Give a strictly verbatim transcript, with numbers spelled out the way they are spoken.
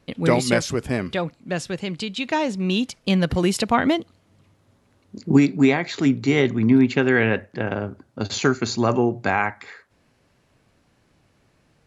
Don't mess so, with him. Don't mess with him. Did you guys meet in the police department? We we actually did. We knew each other at uh, a surface level back